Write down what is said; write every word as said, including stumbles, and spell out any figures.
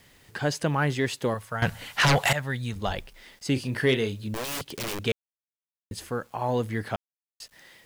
Customize your storefront however you like, so you can create a unique and engaging experience for all of your customers.